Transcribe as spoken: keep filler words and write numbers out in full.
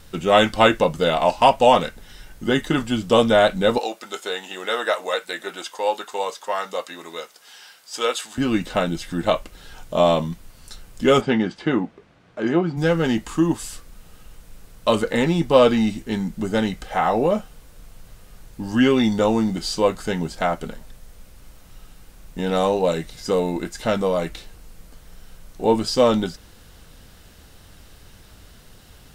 The giant pipe up there. I'll hop on it. They could have just done that, never opened the thing. He would never got wet. They could have just crawled across, climbed up, he would have lived. So that's really kind of screwed up. Um, the other thing is, too, there was never any proof of anybody in with any power really knowing the slug thing was happening. You know, like, so it's kind of like, all of a sudden, there's